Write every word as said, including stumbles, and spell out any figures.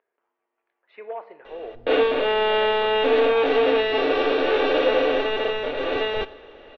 She was in home.